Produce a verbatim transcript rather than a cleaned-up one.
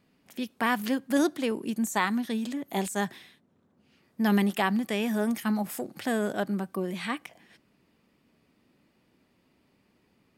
vi ikke bare vedblev i den samme rille. Altså, når man i gamle dage havde en grammofonplade, og den var gået i hak.